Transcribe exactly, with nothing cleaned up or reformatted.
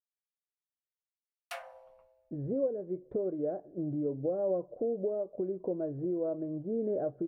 Ziwa la Victoria ndiyo bwawa kubwa kuliko maziwa mengine Afrika